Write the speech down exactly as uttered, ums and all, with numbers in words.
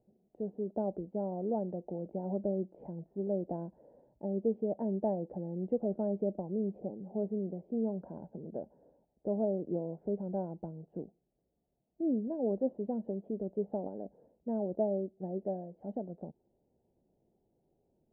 就是到比较乱的国家会被抢之类的啊，哎，这些暗袋可能就可以放一些保命钱，或者是你的信用卡什么的，都会有非常大的帮助。嗯，那我这十项神器都介绍完了，那我再来一个小小的总